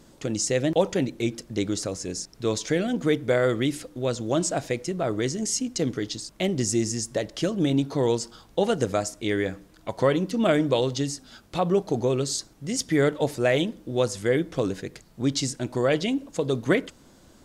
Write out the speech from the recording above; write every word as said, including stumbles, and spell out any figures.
twenty-seven or twenty-eight degrees Celsius. The Australian Great Barrier Reef was once affected by rising sea temperatures and diseases that killed many corals over the vast area. According to marine biologist Pablo Cogolos, this period of laying was very prolific, which is encouraging for the great